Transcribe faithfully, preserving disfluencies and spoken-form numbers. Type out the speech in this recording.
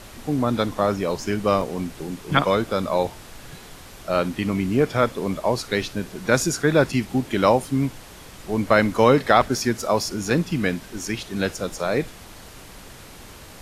man dann quasi auf Silber und, und, und ja. Gold dann auch äh, denominiert hat und ausgerechnet. Das ist relativ gut gelaufen. Und beim Gold gab es jetzt aus Sentiment-Sicht in letzter Zeit